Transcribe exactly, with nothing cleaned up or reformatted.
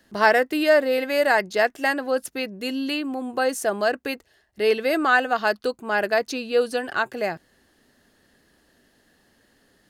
भारतीय रेल्वे राज्यांतल्यान वचपी दिल्ली मुंबय समर्पीत रेल्वे मालवाहतूक मार्गाची येवजण आंखल्या.